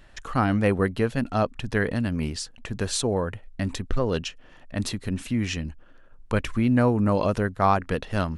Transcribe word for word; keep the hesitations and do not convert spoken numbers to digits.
crime they were given up to their enemies, to the sword, and to pillage, and to confusion. But we know no other God but him.